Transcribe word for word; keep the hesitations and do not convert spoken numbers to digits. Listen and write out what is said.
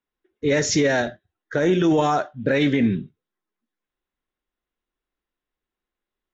as a Kailua drive-in.